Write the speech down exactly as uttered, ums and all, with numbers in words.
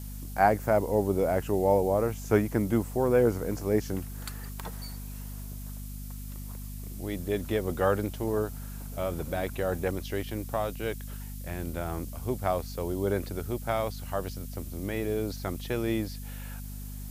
ag fab over the actual wall of water, so you can do four layers of insulation. We did give a garden tour of the backyard demonstration project and um, a hoop house. So we went into the hoop house, harvested some tomatoes, some chilies,